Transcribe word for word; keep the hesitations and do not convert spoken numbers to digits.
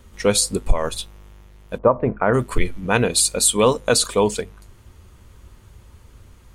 dressed the part, adopting Iroquois manners as well as clothing.